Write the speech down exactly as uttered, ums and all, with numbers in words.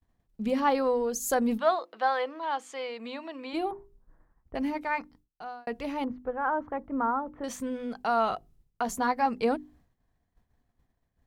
Vi har jo, som I ved, været inde og se Mew Men Mew den her gang. Og det har inspireret os rigtig meget til sådan at, at snakke om evne.